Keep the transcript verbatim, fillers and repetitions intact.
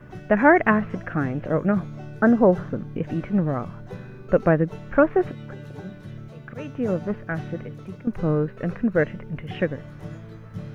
The hard acid kinds are unwholesome if eaten raw, but by the process of cooking, a great deal of this acid is decomposed and converted into sugar.